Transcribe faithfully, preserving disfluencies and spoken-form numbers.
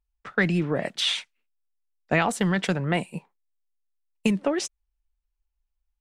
pretty rich. They all seem richer than me. In Thor's